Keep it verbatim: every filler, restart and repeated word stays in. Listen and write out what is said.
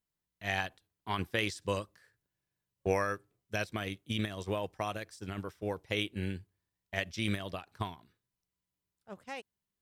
at on Facebook, or that's my email as well, products, the number four, Peyton at gmail dot com. Okay.